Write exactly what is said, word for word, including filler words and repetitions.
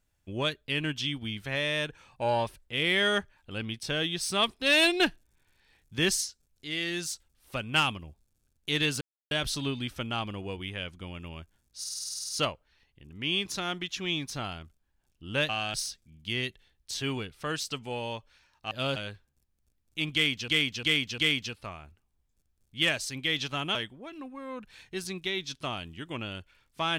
what energy we've had off air. Let me tell you something. This is phenomenal. It is absolutely phenomenal what we have going on. So, in the meantime, between time, let us get to it. First of all, uh, engage, engage, engage, engage-a-thon. Yes, engage-a-thon. Like, what in the world is engage-a-thon? You're going to find